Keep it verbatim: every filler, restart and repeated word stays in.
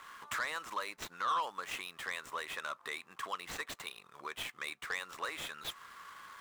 translates neural machine translation update in twenty sixteen, which made translations